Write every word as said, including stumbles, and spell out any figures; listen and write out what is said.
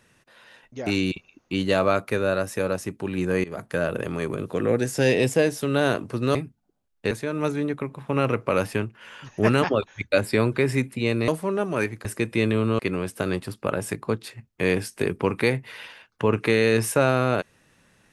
Ya. y, y ya va a quedar así ahora sí pulido y va a quedar de muy buen color. Esa, esa es una, pues no, es más bien yo creo que fue una reparación. Una modificación que sí tiene, no fue una modificación, es que tiene uno que no están hechos para ese coche. Este, ¿por qué? Porque esa